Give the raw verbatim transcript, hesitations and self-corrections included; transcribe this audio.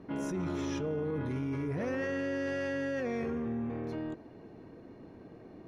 sich schon die Hände